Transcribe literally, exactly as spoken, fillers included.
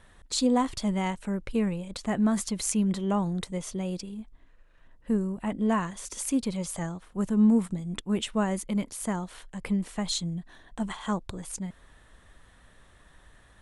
She left her there for a period that must have seemed long to this lady, who at last seated herself with a movement which was in itself a confession of helplessness.